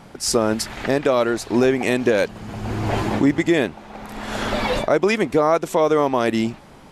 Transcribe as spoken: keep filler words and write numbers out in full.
sons and daughters, living and dead. We begin. I believe in God the Father Almighty,